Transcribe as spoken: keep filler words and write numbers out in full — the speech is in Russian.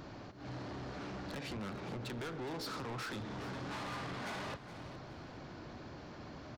афина у тебя голос хороший